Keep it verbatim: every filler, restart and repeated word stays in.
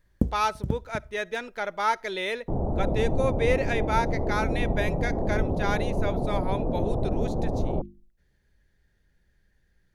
Passbook अद्यतन करबाक लेल कतेको बेर अयबाक कारणे बैंकक कर्मचारी सबसँ हम बहुत रुष्ट छी।